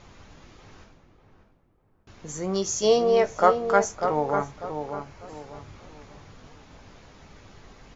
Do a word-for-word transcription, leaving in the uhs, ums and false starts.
занесение как кострова.